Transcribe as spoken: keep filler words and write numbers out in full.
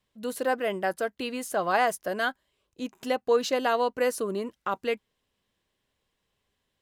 दुसऱ्या ब्रँडाचो टीव्ही सवाय आसतना इतले पयशे लावप रे सोनीन आपले